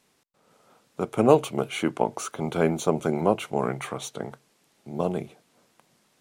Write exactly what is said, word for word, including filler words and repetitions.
The penultimate shoebox contained something much more interesting: money.